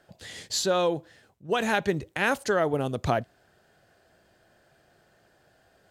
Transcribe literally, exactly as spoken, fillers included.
So what happened after I went on the pod?